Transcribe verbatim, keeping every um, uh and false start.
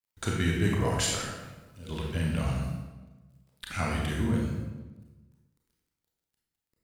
Could be a big rock star. It'll depend on how we do and